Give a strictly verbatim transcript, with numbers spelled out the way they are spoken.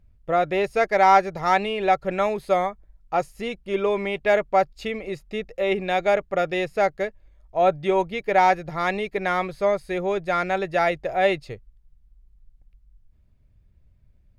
प्रदेशक राजधानी लखनउसँ अस्सी किलोमीटर पच्छिम स्थित एहि नगर प्रदेशक औद्योगिक राजधानीक नामसँ सेहो जानल जाइत अछि।